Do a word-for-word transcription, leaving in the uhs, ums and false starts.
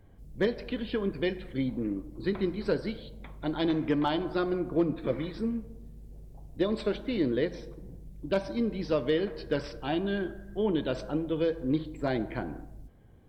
Weltkirche und Weltfrieden sind in dieser Sicht an einen gemeinsamen Grund verwiesen, der uns verstehen lässt, dass in dieser Welt das eine ohne das andere nicht sein kann.